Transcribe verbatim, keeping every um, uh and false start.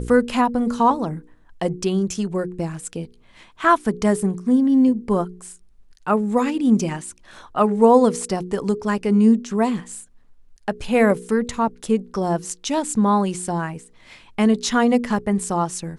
fur cap and collar, a dainty work basket, half a dozen gleaming new books, a writing desk, a roll of stuff that looked like a new dress, a pair of fur-top kid gloves just Molly's size, and a china cup and saucer.